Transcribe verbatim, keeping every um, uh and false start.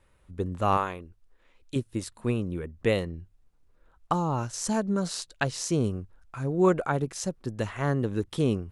been thine, if his queen you had been. Ah, sad must I sing, I would I'd accepted the hand of the king,